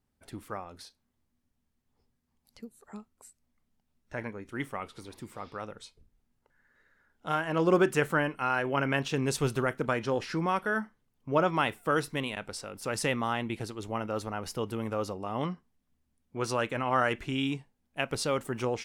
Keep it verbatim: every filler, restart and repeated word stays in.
two frogs. Two frogs. Technically three frogs because there's two frog brothers. Uh, and a little bit different, I want to mention this was directed by Joel Schumacher. One of my first mini episodes, so I say mine because it was one of those when I was still doing those alone, was like an R I P episode for Joel